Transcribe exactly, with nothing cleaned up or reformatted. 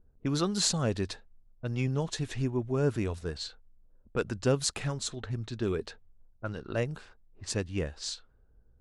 He was undecided and knew not if he were worthy of this, but the doves counselled him to do it, and at length he said yes.